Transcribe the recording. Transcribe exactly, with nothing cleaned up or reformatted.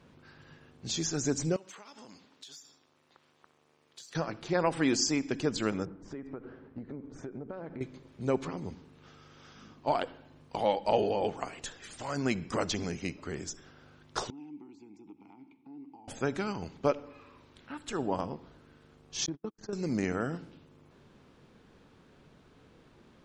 And she says, it's no problem. Just, just come. I can't offer you a seat. The kids are in the seats, but you can sit in the back. No problem. All right. Oh, oh, all right. Finally, grudgingly, he agrees. Clambers into the back, and off they go. But after a while, she looks in the mirror,